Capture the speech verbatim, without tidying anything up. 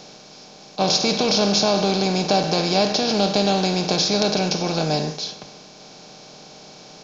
Els títols amb saldo il·limitat de viatges no tenen limitació de transbordaments.